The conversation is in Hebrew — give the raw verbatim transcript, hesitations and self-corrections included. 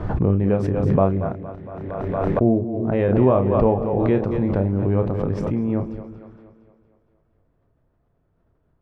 באוניברסיטת בר אילן. הוא הידוע בתור הוגה תוכנית האמירויות הפלסטיניות.